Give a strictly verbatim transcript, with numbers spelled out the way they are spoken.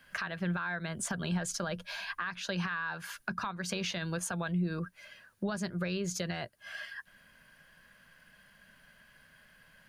kind of environment suddenly has to like actually have a conversation with someone who wasn't raised in it.